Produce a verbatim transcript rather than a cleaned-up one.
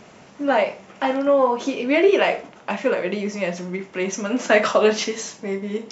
like I don't know he really like I feel like really use me as a replacement psychologist maybe